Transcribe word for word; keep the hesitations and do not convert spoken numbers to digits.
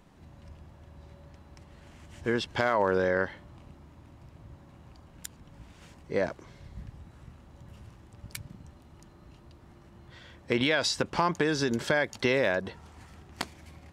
There's power there. Yep. And yes, the pump is in fact dead.